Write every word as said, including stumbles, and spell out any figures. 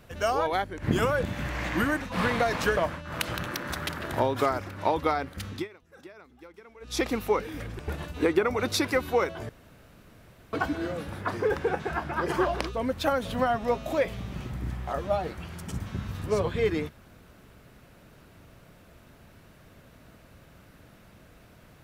Dog. What happened? You know what? We would bring back jerk. Oh God, oh God. Get him, get him. Yo, get him with a chicken foot. Yeah, get him with a chicken foot. So I'm gonna challenge Jerron real quick. All right. Little hitty.